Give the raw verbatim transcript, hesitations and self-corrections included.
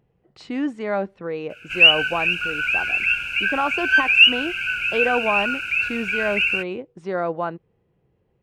two zero three zero one three seven. You can also text me, eight oh one, two zero three, zero one three seven.